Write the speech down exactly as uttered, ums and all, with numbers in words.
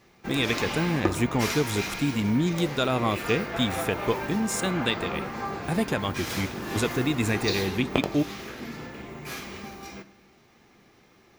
Mais avec le temps, à ce vieux compte-là vous a coûté des milliers de dollars en frais, puis vous ne faites pas une scène d'intérêt. Avec la Banque Q, vous obtenez des intérêts élevés et au